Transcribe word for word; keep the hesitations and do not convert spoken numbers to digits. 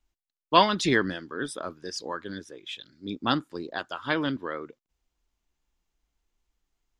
Volunteer members of this organization meet monthly at the Highland Road